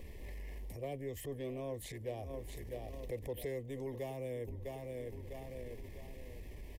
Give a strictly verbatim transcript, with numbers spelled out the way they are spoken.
Radio Studio Nord ci dà per poter divulgare, divulgare, divulgare